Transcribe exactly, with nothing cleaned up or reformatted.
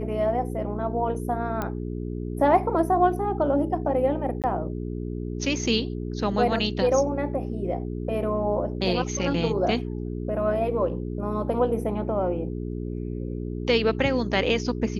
idea de hacer una bolsa, ¿sabes? Como esas bolsas ecológicas para ir al mercado. Sí, sí, son muy bueno, bonitas. Quiero una tejida, pero tengo algunas dudas, pero ahí voy, no, no tengo el diseño todavía. Te iba a preguntar eso específicamente.